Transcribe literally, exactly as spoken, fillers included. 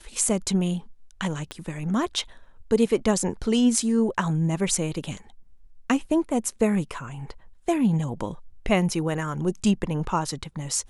He said to me, "I like you very much, but if it doesn't please you, I'll never say it again." "I think that's very kind, very noble," Pansy went on with deepening positiveness.